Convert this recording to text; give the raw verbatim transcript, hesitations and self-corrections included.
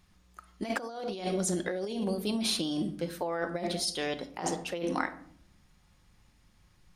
Nickelodeon was an early movie machine before it registered as a trademark.